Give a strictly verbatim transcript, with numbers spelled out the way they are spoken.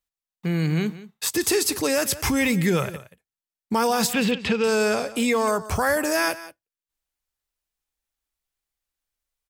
Mm-hmm. Statistically, that's pretty good. My last visit to the E R prior to that,